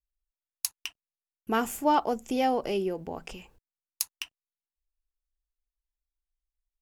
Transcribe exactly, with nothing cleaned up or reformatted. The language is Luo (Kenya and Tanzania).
Mafua othiewo ei oboke